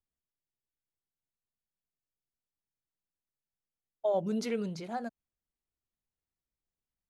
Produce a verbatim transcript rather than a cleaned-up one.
어, 문질문질 하는.